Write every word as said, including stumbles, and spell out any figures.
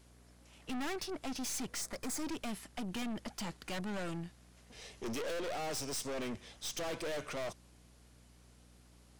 In nineteen eighty-six, the S A D F again attacked Gaborone. In the early hours of this morning, Strike aircraft